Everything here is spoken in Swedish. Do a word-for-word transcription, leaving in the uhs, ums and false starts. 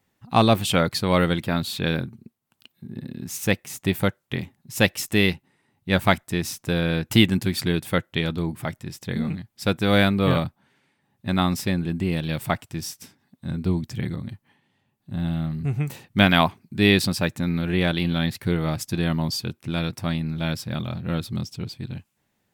alla försök så var det väl kanske sextio fyrtio. sextio jag faktiskt, eh, tiden tog slut, fyrtio jag dog faktiskt tre mm. gånger. Så att det var ändå ja. en ansenlig del jag faktiskt eh, dog tre gånger. Um, mm-hmm. Men ja, det är som sagt en rejäl inlärningskurva, studera monstret, lära ta in, lära sig alla rörelsemönster och så vidare.